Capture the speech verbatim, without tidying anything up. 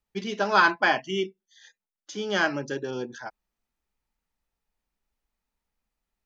วิธีตั้งล้านแปดที่ที่งานมันจะเดินครับ